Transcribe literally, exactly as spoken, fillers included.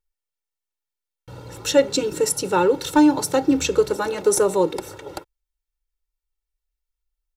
W przeddzień festiwalu trwają ostatnie przygotowania do zawodów.